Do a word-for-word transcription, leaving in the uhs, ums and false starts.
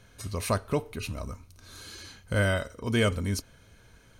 utav schackklockor som jag hade. Eh, och det är egentligen